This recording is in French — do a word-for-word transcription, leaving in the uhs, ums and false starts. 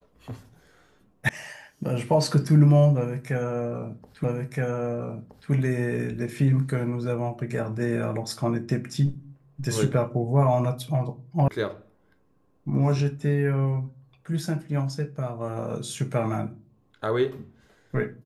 Ben, je pense que tout le monde, avec, euh, tout- avec euh, tous les, les films que nous avons regardés euh, lorsqu'on était petit, des Oui, super pouvoirs, on a, on- on- clair. moi j'étais euh, plus influencé par euh, Superman. Ah oui? Oui.